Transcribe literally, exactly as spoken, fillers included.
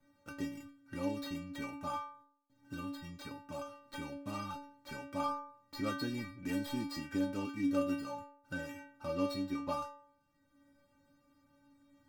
的电影《柔情酒吧》。柔情酒吧，酒吧，酒吧，奇怪，最近连续几篇都遇到这种，哎，好，柔情酒吧。